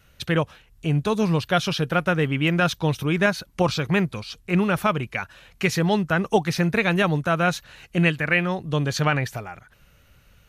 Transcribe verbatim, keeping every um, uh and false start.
Pero en todos los casos se trata de viviendas construidas por segmentos, en una fábrica, que se montan o que se entregan ya montadas en el terreno donde se van a instalar.